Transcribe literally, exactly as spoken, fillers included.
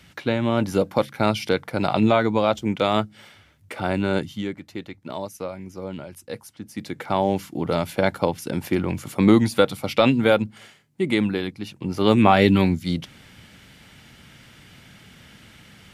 Disclaimer, dieser Podcast stellt keine Anlageberatung dar. Keine hier getätigten Aussagen sollen als explizite Kauf- oder Verkaufsempfehlungen für Vermögenswerte verstanden werden. Wir geben lediglich unsere Meinung wieder.